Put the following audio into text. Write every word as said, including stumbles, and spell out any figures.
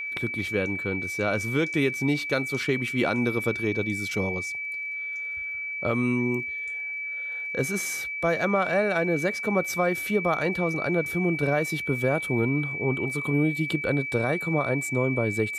glücklich werden könntest. Ja, es wirkte jetzt nicht ganz so schäbig wie andere Vertreter dieses Genres. Ähm, es ist bei M R L eine sechs Komma vierundzwanzig bei eintausendeinhundertfünfunddreißig Bewertungen und unsere Community gibt eine drei Komma neunzehn bei sechzig